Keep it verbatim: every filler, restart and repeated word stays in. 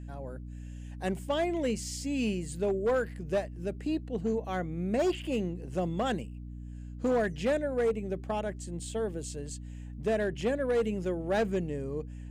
hour, and finally sees the work that the people who are making the money, who are generating the products and services, that are generating the revenue,